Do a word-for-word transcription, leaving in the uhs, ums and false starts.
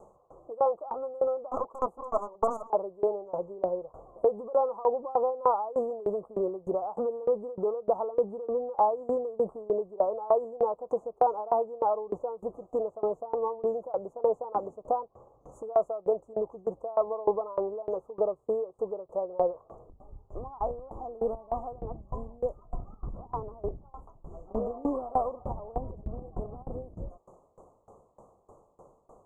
dagaalka Axmed inuu dhaco ka furo baa rajeynayna hadii la hayro xidibran waxa ugu baaqaynaa ayeen idinku la jira Axmed lama jiro dawladda lama jiro midna ayeen idinku la jira in ayeen ka tashataan araahdiina aruurisan fikirkiina sameeyaan maamulinka dhisanaysaan dhisataan sidaas dantiina ku jirta mar walbana aan ilaana isku garab fiiyo isku garab taagnaada magacay waxa la yiraahdaa hadan abdiye waxaan ahay guddiga ururka haweenka